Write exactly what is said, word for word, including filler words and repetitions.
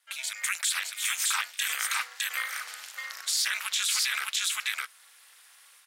and drinks, and you've got dinner, got dinner. Sandwiches for sandwiches for dinner.